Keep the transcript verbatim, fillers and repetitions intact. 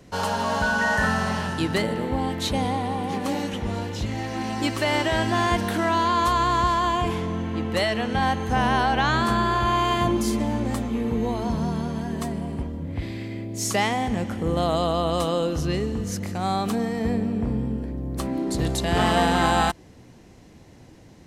You better watch out. You better not cry. You better not pout. I'm telling you why. Santa Claus is coming to town.